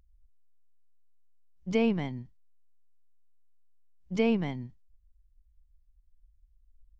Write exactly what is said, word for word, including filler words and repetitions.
Damon, Damon.